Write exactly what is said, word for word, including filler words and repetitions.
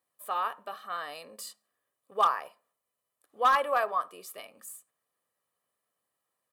thought behind why. Why do I want these things?